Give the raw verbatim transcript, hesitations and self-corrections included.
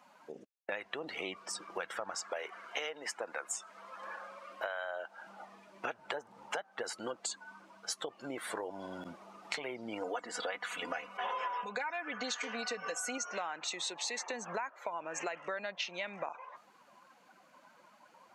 I don't hate white farmers by any standards, uh, but that, that does not stop me from claiming what is rightfully mine. Mugabe redistributed the seized land to subsistence black farmers like Bernard Chinyemba.